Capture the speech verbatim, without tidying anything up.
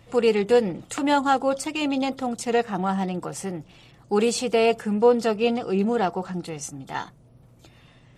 뿌리를 둔 투명하고 책임 있는 통치를 강화하는 것은 우리 시대의 근본적인 의무라고 강조했습니다.